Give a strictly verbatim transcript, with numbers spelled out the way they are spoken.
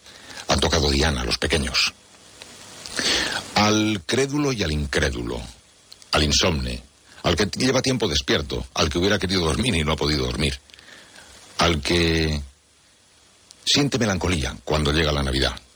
Han tocado diana los pequeños. Al crédulo y al incrédulo, al insomne, al que lleva tiempo despierto, al que hubiera querido dormir y no ha podido dormir, al que siente melancolía cuando llega la Navidad,